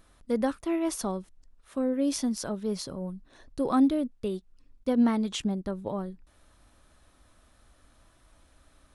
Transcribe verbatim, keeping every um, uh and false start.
The doctor resolved, for reasons of his own, to undertake the management of all.